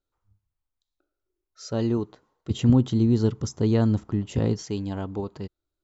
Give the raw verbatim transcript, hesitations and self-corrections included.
салют почему телевизор постоянно включается и не работает